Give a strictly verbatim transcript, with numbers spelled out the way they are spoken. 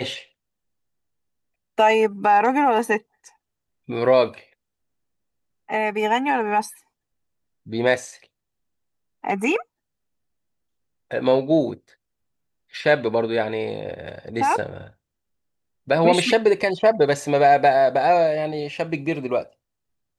ماشي. طيب راجل ولا ست؟ راجل. آه بيغني ولا بيمثل؟ بيمثل. قديم؟ موجود. شاب برضو يعني آه، شاب؟ لسه ما. بقى هو مش مش شاب، ده كان شاب بس ما بقى بقى بقى يعني شاب كبير دلوقتي.